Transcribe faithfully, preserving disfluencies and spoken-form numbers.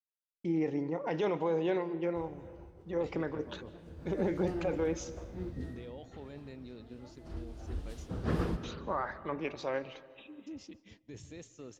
Y riñón. Ah, yo no puedo, yo no, yo no. Yo es que me cuesta. Ojo. Me cuesta todo eso. De ojo venden, yo, yo no sé cómo sepa eso. Ah, no quiero saberlo. De sesos.